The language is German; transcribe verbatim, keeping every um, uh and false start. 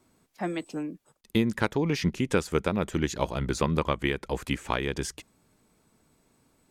vermitteln. In katholischen Kitas wird dann natürlich auch ein besonderer Wert auf die Feier des Kindes